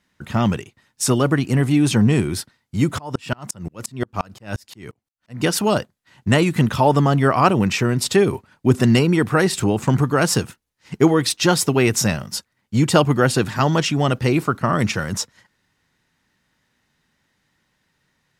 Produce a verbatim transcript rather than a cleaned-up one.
or comedy, celebrity interviews or news, you call the shots on what's in your podcast queue. And guess what? Now you can call them on your auto insurance too with the Name Your Price tool from Progressive. It works just the way it sounds. You tell Progressive how much you want to pay for car insurance.